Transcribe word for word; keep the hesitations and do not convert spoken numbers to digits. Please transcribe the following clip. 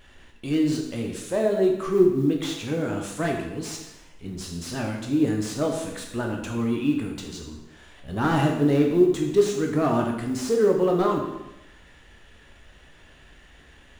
is a fairly crude mixture of frankness, insincerity, and self-explanatory egotism, and I have been able to disregard a considerable amount